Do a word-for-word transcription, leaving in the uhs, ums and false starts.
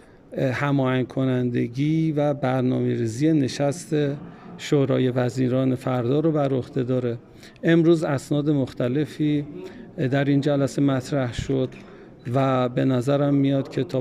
هماهنگ کنندگی و برنامه‌ریزی نشست شورای وزیران فردا رو بر عهده داره. امروز اسناد مختلفی در این جلسه مطرح شد و به نظرم میاد که تا